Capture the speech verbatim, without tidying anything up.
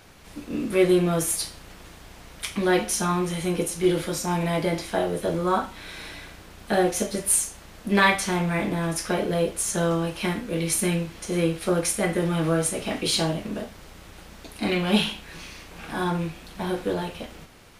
really most liked songs. I think it's a beautiful song and I identify with it a lot. Uh, except it's nighttime right now, it's quite late, so I can't really sing to the full extent of my voice. I can't be shouting, but anyway, um, I hope you like it.